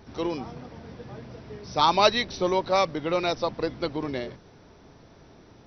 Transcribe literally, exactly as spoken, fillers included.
करून सामाजिक सलोखा बिघडवण्याचा प्रयत्न करू नये।